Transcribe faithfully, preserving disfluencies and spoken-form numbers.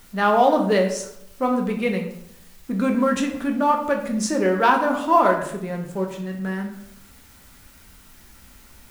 Now all of this, from the beginning, the good merchant could not but consider rather hard for the unfortunate man.